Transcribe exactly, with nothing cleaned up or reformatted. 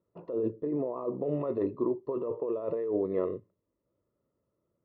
Si tratta del primo album del gruppo dopo la reunion.